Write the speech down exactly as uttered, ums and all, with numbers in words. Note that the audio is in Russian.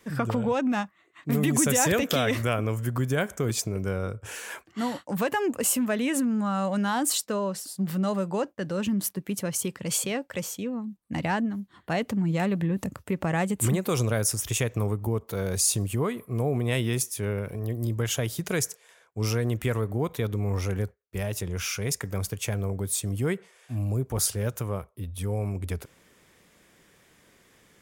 как да. угодно. В ну, бигудях не совсем такие. Так, да, но в бигудях точно, да. Ну, в этом символизм у нас, что в Новый год ты должен вступить во всей красе, красивым, нарядным. Поэтому я люблю так припарадиться. Мне тоже нравится встречать Новый год с семьей, но у меня есть небольшая хитрость. Уже не первый год, я думаю, уже лет пять или шесть, когда мы встречаем Новый год с семьей, мы после этого идем где-то